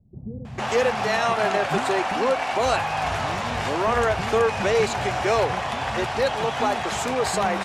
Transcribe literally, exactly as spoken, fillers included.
Get it down, and if it's a good bunt, the runner at third base can go. It didn't look like the suicide